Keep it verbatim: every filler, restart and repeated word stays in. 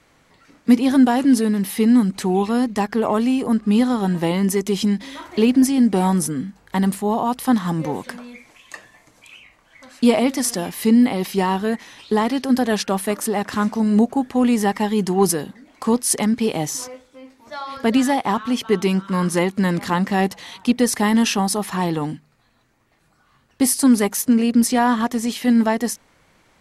Mit ihren beiden Söhnen Finn und Tore, Dackel Olli und mehreren Wellensittichen leben sie in Börnsen, einem Vorort von Hamburg. Ihr ältester, Finn, elf Jahre, leidet unter der Stoffwechselerkrankung Mucopolysaccharidose, kurz M P S. Bei dieser erblich bedingten und seltenen Krankheit gibt es keine Chance auf Heilung. Bis zum sechsten Lebensjahr hatte sich Finn weitestgehend